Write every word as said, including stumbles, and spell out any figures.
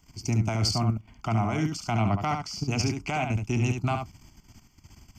Sitten jos on kanava yksi, kanava kaksi ja sitten käännettiin niitä nappeja.